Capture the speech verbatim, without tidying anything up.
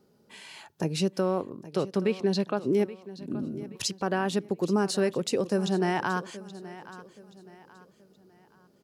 Takže to, to, to bych neřekla. Mně připadá, že pokud má člověk oči otevřené a